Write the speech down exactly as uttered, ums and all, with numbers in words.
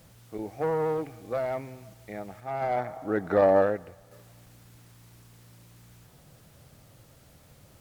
who hold them in high regard,